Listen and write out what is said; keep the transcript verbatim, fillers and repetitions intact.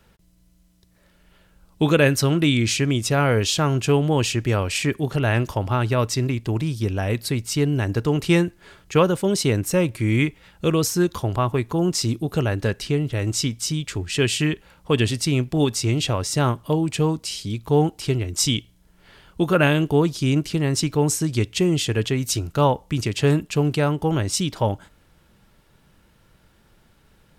乌克兰总理什米加尔上周末时表示，乌克兰恐怕要经历独立以来最艰难的冬天，主要的风险在于俄罗斯恐怕会攻击乌克兰的天然气基础设施，或者是进一步减少向欧洲提供天然气。乌克兰国营天然气公司也证实了这一警告，并且称中央供暖系统